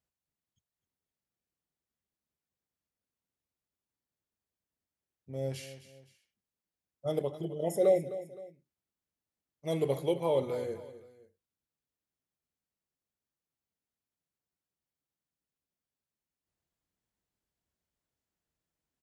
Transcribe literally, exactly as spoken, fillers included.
ماشي. انا اللي بطلبها مثلا؟ انا اللي بطلبها ولا ايه؟